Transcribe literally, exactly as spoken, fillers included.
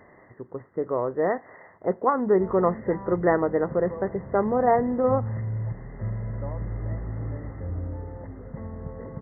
su queste cose, e quando riconosce il problema della foresta che sta morendo